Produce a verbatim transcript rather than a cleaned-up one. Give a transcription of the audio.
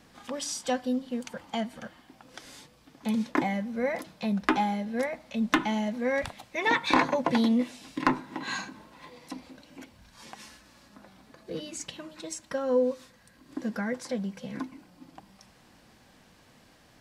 we're stuck in here forever. And ever, and ever, and ever. You're not helping. Please, can we just go? The guard said you can't.